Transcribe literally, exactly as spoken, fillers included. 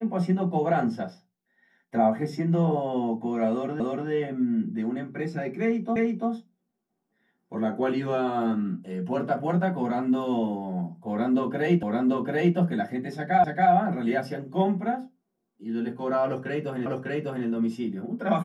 tiempo haciendo cobranzas. Trabajé siendo cobrador de, de una empresa de créditos, créditos por la cual iba eh, puerta a puerta cobrando, cobrando, créditos, cobrando créditos que la gente sacaba, sacaba. En realidad hacían compras y yo les cobraba los créditos en, los créditos en el domicilio. Un trabajo